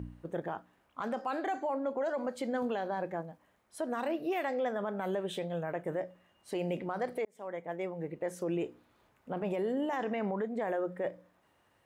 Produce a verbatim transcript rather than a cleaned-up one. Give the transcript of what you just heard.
கொடுத்துருக்கா. அந்த பண்ணுற பொண்ணு கூட ரொம்ப சின்னவங்களாக தான் இருக்காங்க. ஸோ நிறைய இடங்களில் இந்த மாதிரி நல்ல விஷயங்கள் நடக்குது. ஸோ இன்றைக்கி மதர் தெரேசாவுடைய கதையை உங்ககிட்ட சொல்லி நம்ம எல்லாருமே முடிஞ்ச அளவுக்கு